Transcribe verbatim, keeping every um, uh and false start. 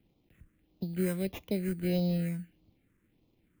девочка видение